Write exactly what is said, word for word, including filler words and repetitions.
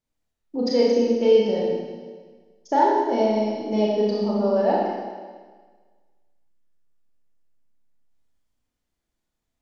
Bu tetkildeydim. Sen eee, ne yapıyordun hobi olarak?